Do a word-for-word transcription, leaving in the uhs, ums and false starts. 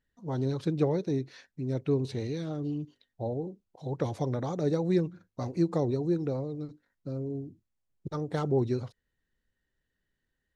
Và những học sinh giỏi thì, thì nhà trường sẽ um, hỗ hỗ trợ phần nào đó để giáo viên, và yêu cầu giáo viên đó uh, nâng cao bồi dưỡng